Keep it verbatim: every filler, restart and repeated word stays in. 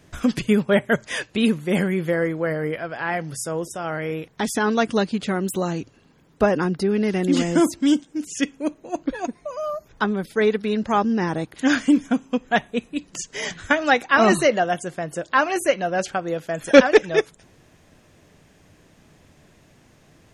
Beware, be very, very wary of, I'm so sorry. I sound like Lucky Charms Light, but I'm doing it anyways. Yeah, me too. I'm afraid of being problematic. I know, right? I'm like, I'm oh. going to say, no, that's offensive. I'm going to say, no, that's probably offensive. I'm, nope.